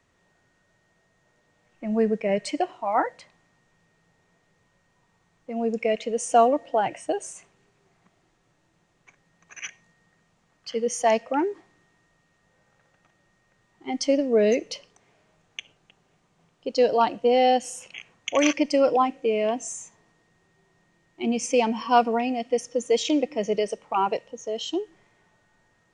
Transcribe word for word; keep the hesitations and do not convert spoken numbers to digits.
Then we would go to the heart. Then we would go to the solar plexus, to the sacrum, and to the root. You could do it like this, or you could do it like this. And you see I'm hovering at this position because it is a private position.